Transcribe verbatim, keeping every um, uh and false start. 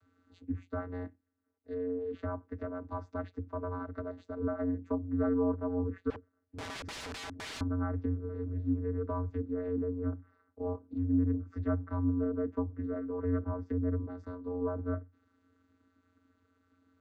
iki üç tane e, şey yaptık, hemen paslaştık falan arkadaşlarla. Yani çok güzel bir ortam oluştu. Herkes böyle müziği veriyor, dans ediyor, eğleniyor. O İzmir'in sıcakkanlılığı da çok güzeldi. Oraya tavsiye ederim ben sana, doğularda